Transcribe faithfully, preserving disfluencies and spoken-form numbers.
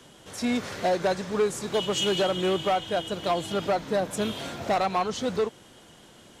গাজীপুরের সিটি কর্পোরেশনে যারা মেয়র প্রার্থী আছেন, কাউন্সিলর প্রার্থী আছেন, তারা মানুষের